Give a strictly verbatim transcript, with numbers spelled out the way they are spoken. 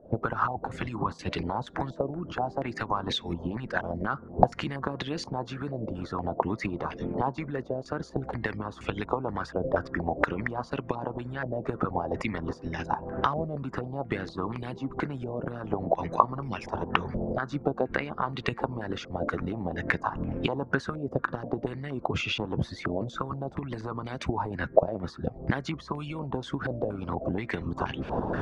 የበረሃው ክፍል ይወሰድና ስፖንሰሩ ጃሰር የተባለ ሰውዬን ይጠራና እስኪነጋ ድረስ ናጂብን እንዲይዘው ነግሮት ይሄዳል። ናጂብ ለጃሰር ስልክ እንደሚያስፈልገው ለማስረዳት ቢሞክርም ያሰር በአረበኛ ነገ በማለት ይመልስለታል። አሁን እንዲተኛ ቢያዘውም ናጂብ ግን እያወራ ያለውን ቋንቋ ምንም አልተረዳውም። ናጂብ በቀጣይ አንድ ደከም ያለ ሽማግሌ ይመለከታል። የለበሰው የተቀዳደደና የቆሸሸ ልብስ ሲሆን ሰውነቱ ለዘመናት ውሃ የነካ አይመስልም። ናጂብ ሰውየው እንደሱ ህንዳዊ ነው ብሎ ይገምታል።